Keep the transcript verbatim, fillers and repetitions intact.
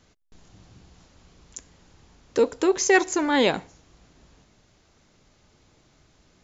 тук тук сердце мое